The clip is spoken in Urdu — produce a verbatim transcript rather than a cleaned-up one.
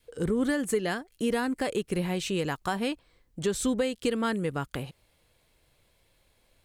رورل ضلع ایران کا ایک رہائشی علاقہ ہے جو صوبہ کرمان میں واقع ہے۔